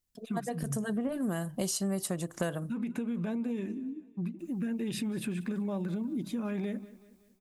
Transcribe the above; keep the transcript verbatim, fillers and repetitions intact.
Çok Onlar da sevindim. katılabilir mi? Eşim ve çocuklarım. Tabii tabii ben de ben de eşim ve çocuklarımı alırım. İki aile